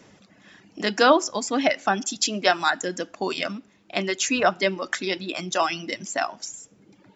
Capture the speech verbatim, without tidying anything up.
The girls also had fun teaching their mother the poem, and the three of them were clearly enjoying themselves.